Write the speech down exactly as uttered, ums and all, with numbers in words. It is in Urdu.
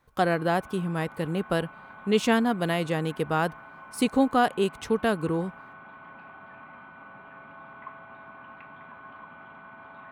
قرارداد کی حمایت کرنے پر نشانہ بنائے جانے کے بعد سکھوں کا ایک چھوٹا گروہ